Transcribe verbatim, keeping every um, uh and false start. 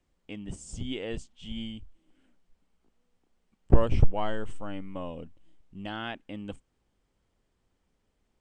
in the C S G brush wireframe mode, not in the